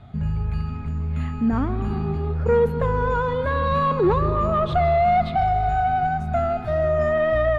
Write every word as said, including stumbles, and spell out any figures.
На хрустальном ложе чистоты